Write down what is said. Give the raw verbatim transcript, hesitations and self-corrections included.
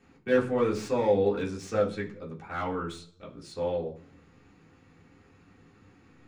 Therefore, the soul is the subject of the powers of the soul.